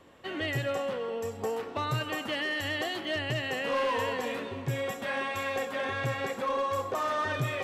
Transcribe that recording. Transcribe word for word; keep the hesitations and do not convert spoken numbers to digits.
मेरो गोपाल जय जय गोविंद जय जय गोपाल